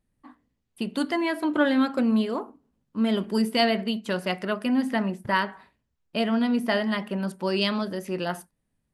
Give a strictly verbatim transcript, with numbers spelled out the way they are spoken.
Si tú tenías un problema conmigo, me lo pudiste haber dicho. O sea, creo que nuestra amistad era una amistad en la que nos podíamos decir las